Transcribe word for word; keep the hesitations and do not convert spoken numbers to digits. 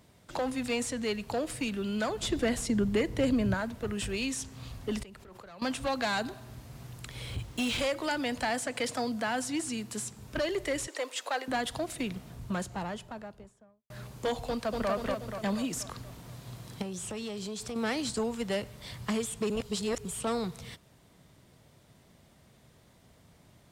A convivência dele com o filho não tiver sido determinado pelo juiz, ele tem que procurar um advogado e regulamentar essa questão das visitas, para ele ter esse tempo de qualidade com o filho. Mas parar de pagar a pensão por conta própria é um risco. É isso aí. A gente tem mais dúvida a respeito de pensão.